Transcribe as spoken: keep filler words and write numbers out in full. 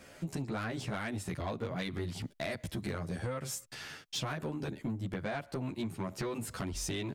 unten gleich rein, ist egal bei welchem App du gerade hörst. Schreib unten in die Bewertungen Informationen, das kann ich sehen,